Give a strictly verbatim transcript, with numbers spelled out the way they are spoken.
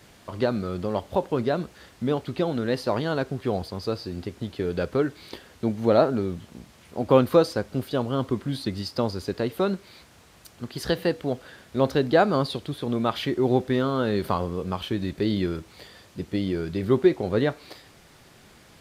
leur gamme, dans leur propre gamme, mais en tout cas on ne laisse rien à la concurrence, hein. Ça c'est une technique d'Apple. Donc voilà, le, encore une fois ça confirmerait un peu plus l'existence de cet iPhone. Donc il serait fait pour l'entrée de gamme, hein, surtout sur nos marchés européens, et, enfin marchés des pays, euh, des pays euh, développés quoi, on va dire.